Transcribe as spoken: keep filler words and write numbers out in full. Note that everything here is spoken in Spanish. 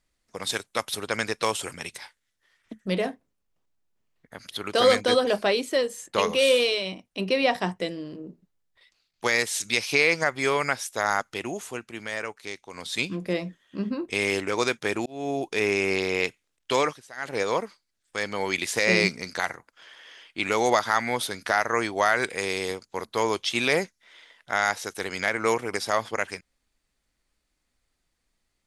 conocer to- absolutamente todo Sudamérica. Mira, todo, Absolutamente todos los países. ¿En todos. qué, en qué viajaste? En... Pues viajé en avión hasta Perú, fue el primero que conocí. Ok. Ujú. Eh, luego de Perú, eh, todos los que están alrededor, pues me movilicé Sí. en, en carro. Y luego bajamos en carro igual eh, por todo Chile hasta terminar y luego regresamos por Argentina.